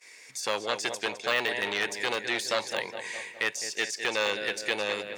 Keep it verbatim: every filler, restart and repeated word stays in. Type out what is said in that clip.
So once it's been planted in you, it's going to do something. It's it's gonna it's gonna